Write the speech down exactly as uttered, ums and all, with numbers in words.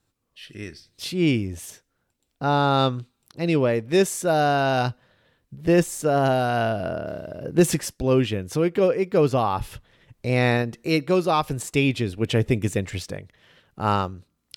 Jeez. Jeez. Um. Anyway, this uh, this uh, this explosion. So it go it goes off, and it goes off in stages, which I think is interesting. Um.